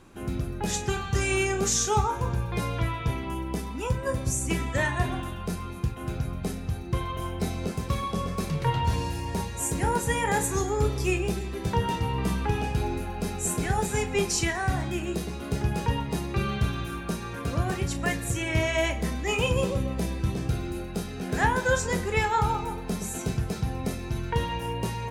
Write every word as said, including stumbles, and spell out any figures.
что ты ушел не навсегда. Слезы разлуки, слезы печали, горечь потерянных радужных грез.